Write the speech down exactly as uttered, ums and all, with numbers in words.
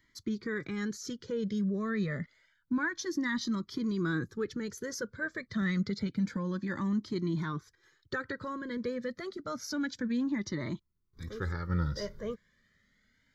speaker, and C K D warrior. March is National Kidney Month, which makes this a perfect time to take control of your own kidney health. Doctor Coleman and David, thank you both so much for being here today. Thanks, Thanks. for having us. Thank